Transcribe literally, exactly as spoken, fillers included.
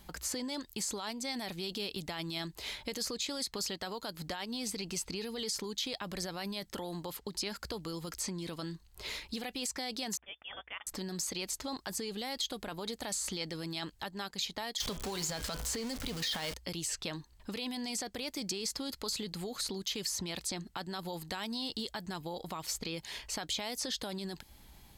вакцины Исландия, Норвегия и Дания. Это случилось после того, как в Дании зарегистрировали случаи образования тромбов у тех, кто был вакцинирован. Европейское агентство лекарственным средством заявляет, что проводит расследование, однако считает, что польза от вакцины превышает риски. Временные запреты действуют после двух случаев смерти – одного в Дании и одного в Австрии. Сообщается, что они например,